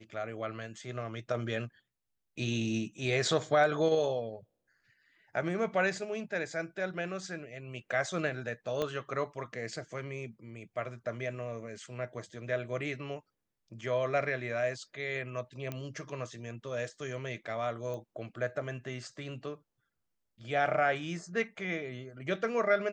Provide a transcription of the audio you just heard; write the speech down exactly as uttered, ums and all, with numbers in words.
Y claro, igualmente, sí, no, a mí también. Y, y eso fue algo, a mí me parece muy interesante, al menos en, en mi caso, en el de todos, yo creo, porque esa fue mi, mi parte también, ¿no? Es una cuestión de algoritmo. Yo la realidad es que no tenía mucho conocimiento de esto, yo me dedicaba a algo completamente distinto. Y a raíz de que yo tengo realmente